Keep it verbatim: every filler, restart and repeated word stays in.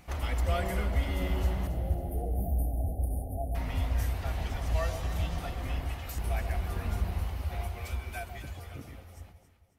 I'm probably gonna be beach, because as far as the beach, like the main beach is Blackout first. Uh, but other than that, beach is gonna be